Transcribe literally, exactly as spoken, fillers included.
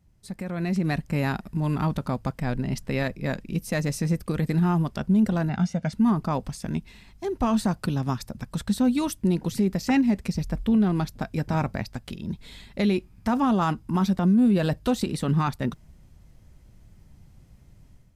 Sä kerroin esimerkkejä mun autokauppakäynneistä ja, ja itse asiassa sitten kun yritin hahmottaa, että minkälainen asiakas mä oon kaupassa, niin enpä osaa kyllä vastata, koska se on just niin kuin siitä sen hetkisestä tunnelmasta ja tarpeesta kiinni. Eli tavallaan mä asetan myyjälle tosi ison haasteen.